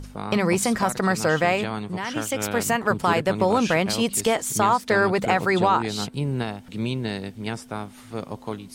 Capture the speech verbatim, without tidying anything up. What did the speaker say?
In a recent customer survey, ninety-six percent replied that Boll and Branch sheets get softer with every wash.